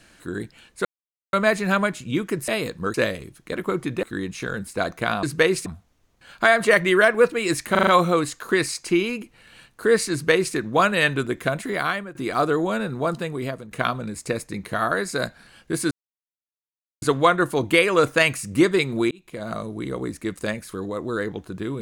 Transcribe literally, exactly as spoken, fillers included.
Mercury. So imagine how much you could save at Mercury Save. Get a quote today at mercury insurance dot com. It's based in. Hi, I'm Jack D. Red. With me is co-host Chris Teague. Chris is based at one end of the country. I'm at the other one, and one thing we have in common is testing cars. Uh, this is a wonderful Gala Thanksgiving week. Uh, we always give thanks for what we're able to do